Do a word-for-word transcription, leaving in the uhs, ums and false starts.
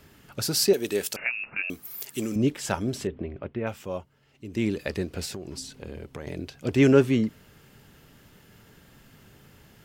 Og så ser vi det efter en unik sammensætning, og derfor en del af den persons øh, brand. Og det er jo noget, vi